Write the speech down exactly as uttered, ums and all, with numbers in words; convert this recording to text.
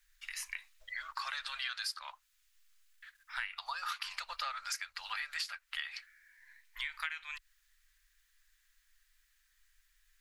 いいですね。ニューカレドニアですか。はい。名前は聞いたことあるんですけど、どの辺でしたっけ？ニューカレドニア